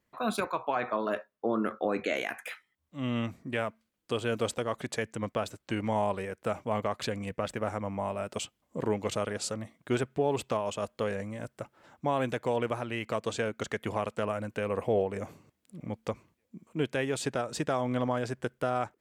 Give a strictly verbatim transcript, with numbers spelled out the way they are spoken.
kans joka paikalle on oikea jätkä. Mm, ja tosiaan tuosta kaksikymmentäseitsemän päästettyä maaliin, että vaan kaksi jengiä päästi vähemmän maaleja tuossa runkosarjassa, niin kyllä se puolustaa osaa toi jengi, että maalinteko oli vähän liikaa tosiaan ykkösketju Hartelainen, Taylor Hall, mutta nyt ei ole sitä, sitä ongelmaa, ja sitten tämä